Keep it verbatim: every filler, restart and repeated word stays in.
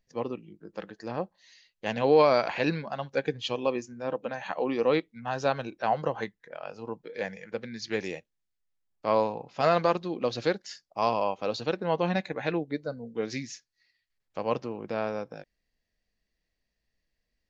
برضه اللي تارجت لها. يعني هو حلم انا متاكد ان شاء الله باذن الله ربنا هيحققه لي قريب، ان انا عايز اعمل عمره وحج ازور رب- يعني ده بالنسبه لي يعني. اه فانا برضو لو سافرت اه فلو سافرت الموضوع هناك هيبقى حلو جدا ولذيذ. فبرضو ده, ده, ده